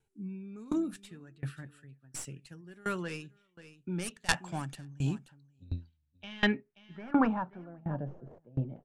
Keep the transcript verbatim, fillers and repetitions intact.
move to a different frequency, to literally make that quantum leap. And then we have to learn how to sustain it.